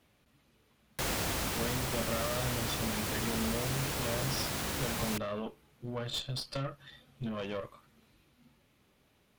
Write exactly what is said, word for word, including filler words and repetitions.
Fue enterrada en el cementerio Mount Pleasant del condado Westchester, Nueva York.